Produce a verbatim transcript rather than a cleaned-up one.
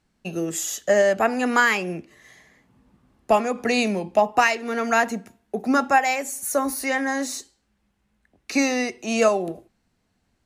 amigos, uh, para a minha mãe, para o meu primo, para o pai do meu namorado, tipo, o que me aparece são cenas que eu